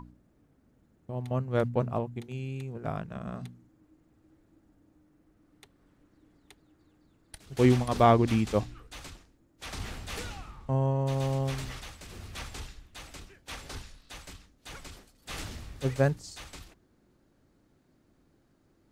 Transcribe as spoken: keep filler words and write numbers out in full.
Common weapon alchemy, wala na. Ito yung mga bago dito. Um, events.